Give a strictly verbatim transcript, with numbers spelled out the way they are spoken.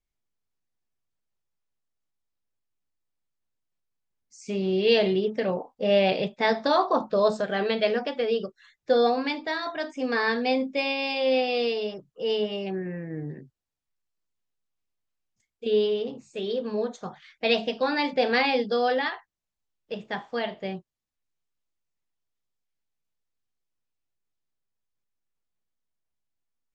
Sí, el litro. Eh, está todo costoso, realmente es lo que te digo. Todo ha aumentado aproximadamente, em, sí, sí, mucho. Pero es que con el tema del dólar está fuerte.